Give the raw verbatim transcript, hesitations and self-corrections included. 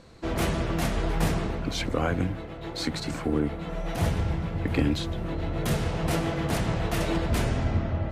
I'm surviving sixty forty against